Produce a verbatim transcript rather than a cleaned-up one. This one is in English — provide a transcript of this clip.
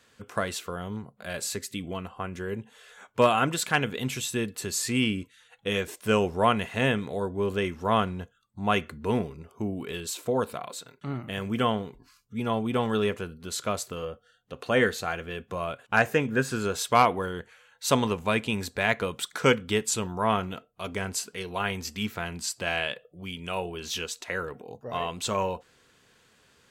price for him at sixty-one hundred. But I'm just kind of interested to see if they'll run him or will they run Mike Boone, who is four thousand. Mm. And we don't, you know, we don't really have to discuss the, the player side of it, but I think this is a spot where some of the Vikings backups could get some run against a Lions defense that we know is just terrible. Right. Um, so